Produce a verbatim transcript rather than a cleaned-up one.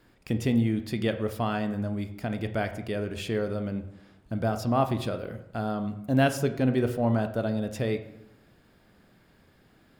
continue to get refined, and then we kind of get back together to share them and, and bounce them off each other. Um, and that's going to be the format that I'm going to take